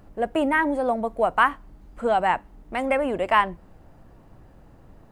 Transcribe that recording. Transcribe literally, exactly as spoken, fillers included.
แล้วปีหน้ามึงจะลงประกวดปะเผื่อแบบแม่งได้ไปอยู่ด้วยกัน